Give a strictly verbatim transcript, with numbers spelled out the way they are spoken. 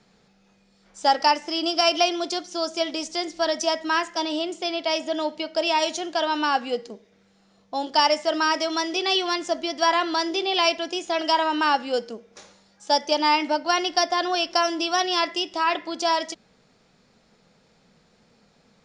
સરકારશ્રીની guideline મુજબ social distance, ફરજિયાત mask અને હેન્ડ સેનિટાઈઝરનો ઉપયોગ કરી આયોજન કરવામાં આવ્યું હતું. ઓમકારેશ્વર મહાદેવ મંદિરના યુવાન સભ્યો દ્વારા મંદિરને લાઇટોથી શણગારવામાં આવ્યું હતું. સત્યનારાયણ ભગવાનની કથાનું એકાવન દીવાની આરતી, થાળ પૂજા અર્ચના